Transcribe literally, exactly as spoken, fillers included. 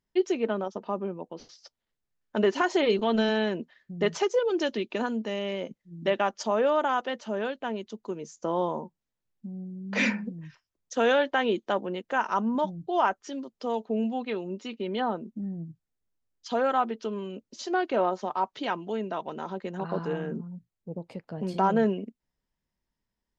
일찍 일어나서 밥을 먹었어. 근데 사실 이거는 내 음, 체질 문제도 있긴 한데 음, 내가 저혈압에 저혈당이 조금 있어. 음, 저혈당이 있다 보니까 안 음, 먹고 아침부터 공복에 움직이면 음. 저혈압이 좀 심하게 와서 앞이 안 보인다거나 하긴 하거든. 아, 음, 그렇게까지? 나는